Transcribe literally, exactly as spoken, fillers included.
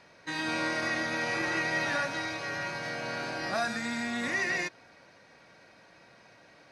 Ali